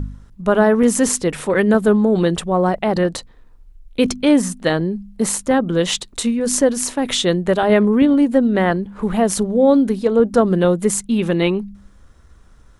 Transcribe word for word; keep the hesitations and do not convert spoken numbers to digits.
But I resisted for another moment while I added, "It is, then, established to your satisfaction that I am really the man who has worn the yellow domino this evening?"